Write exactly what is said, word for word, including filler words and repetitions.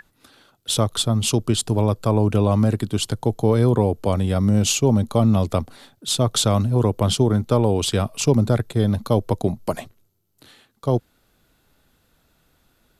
Saksan supistuvalla taloudella on merkitystä koko Euroopan ja myös Suomen kannalta. Saksa on Euroopan suurin talous ja Suomen tärkein kauppakumppani. Kaup-